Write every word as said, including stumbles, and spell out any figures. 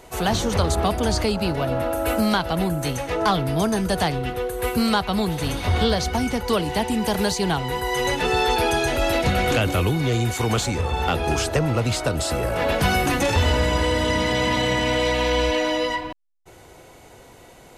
Flaixos dels pobles que hi viuen. Mapamundi, el món en detall. Mapamundi, l'espai d'actualitat internacional. Catalunya Informació. Acostem la distància.